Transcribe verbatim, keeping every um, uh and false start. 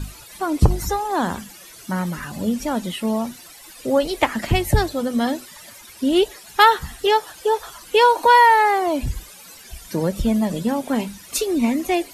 放轻松了，妈妈微笑着说。我一打开厕所的门，咦啊，妖妖妖怪！昨天那个妖怪竟然在